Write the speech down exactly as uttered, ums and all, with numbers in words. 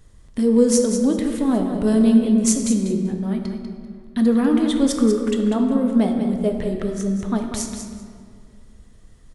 There was a wood fire burning in the sitting room that night, and around it was grouped a number of men with their papers and pipes.